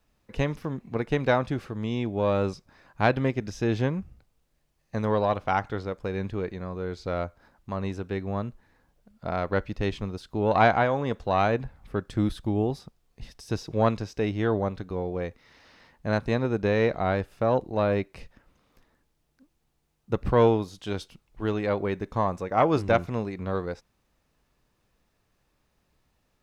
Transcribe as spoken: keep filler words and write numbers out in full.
It came from what it came down to for me was I had to make a decision, and there were a lot of factors that played into it. You know, there's uh, money's a big one, uh, reputation of the school. I, I only applied for two schools, it's just one to stay here, one to go away. And at the end of the day, I felt like the pros just really outweighed the cons. Like I was mm-hmm. definitely nervous.